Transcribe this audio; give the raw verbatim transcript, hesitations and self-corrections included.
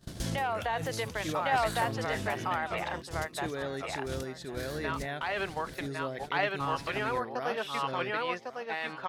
No, that's a different arm. No, that's a different arm in terms of our investment. Too early, too early, too early. And now I haven't worked in. I haven't worked. When I worked at like a few companies, and